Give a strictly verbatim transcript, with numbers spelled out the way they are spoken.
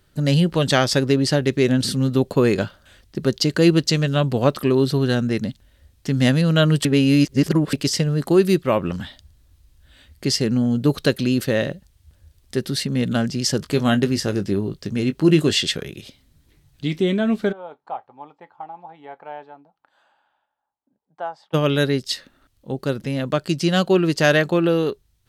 ਨਹੀਂ ਪਹੁੰਚਾ ਸਕਦੇ ਵੀ ਸਾਡੇ ਪੇਰੈਂਟਸ ਨੂੰ ਦੁੱਖ ਹੋਏਗਾ। ਅਤੇ ਬੱਚੇ ਕਈ ਬੱਚੇ ਮੇਰੇ ਨਾਲ ਬਹੁਤ ਕਲੋਜ਼ ਹੋ ਜਾਂਦੇ ਨੇ ਅਤੇ ਮੈਂ ਵੀ ਉਹਨਾਂ ਨੂੰ ਵੀ ਦੇ ਥਰੂ ਕਿਸੇ ਨੂੰ ਵੀ ਕੋਈ ਵੀ ਪ੍ਰੋਬਲਮ ਹੈ, ਕਿਸੇ ਨੂੰ ਦੁੱਖ ਤਕਲੀਫ ਹੈ ਅਤੇ ਤੁਸੀਂ ਮੇਰੇ ਨਾਲ ਜੀ ਸਦਕੇ ਵੰਡ ਵੀ ਸਕਦੇ ਹੋ ਅਤੇ ਮੇਰੀ ਪੂਰੀ ਕੋਸ਼ਿਸ਼ ਹੋਏਗੀ ਜੀ। ਅਤੇ ਇਹਨਾਂ ਨੂੰ ਫਿਰ ਘੱਟ ਮੁੱਲ 'ਤੇ ਖਾਣਾ ਮੁਹੱਈਆ ਕਰਾਇਆ ਜਾਂਦਾ? ਦਸ ਡਾਲਰ ਵਿੱਚ ਉਹ ਕਰਦੇ ਆ। ਬਾਕੀ ਜਿਨ੍ਹਾਂ ਕੋਲ ਵਿਚਾਰਿਆਂ ਕੋਲ